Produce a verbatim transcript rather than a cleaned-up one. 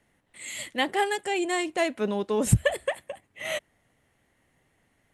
なかなかいないタイプのお父さん。